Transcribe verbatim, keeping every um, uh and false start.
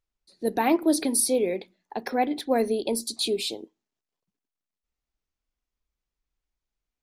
The bank was considered a creditworthy institution.